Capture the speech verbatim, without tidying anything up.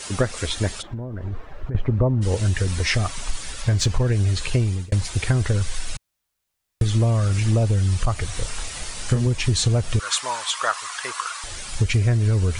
For breakfast next morning, Mister Bumble entered the shop, and supporting his cane against the counter, his large leathern pocketbook, from which he selected a small scrap of paper, which he handed over to